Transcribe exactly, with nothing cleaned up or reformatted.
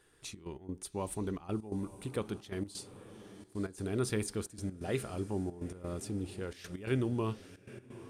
und zwar von dem Album Kick Out the Jams von neunzehnhunderteinundsechzig aus diesem Live-Album und eine ziemlich schwere Nummer.